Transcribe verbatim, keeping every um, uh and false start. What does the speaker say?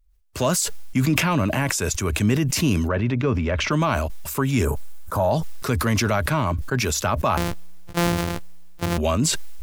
Plus, you can count on access to a committed team ready to go the extra mile for you. Call, click Grainger dot com, or just stop by. Ones,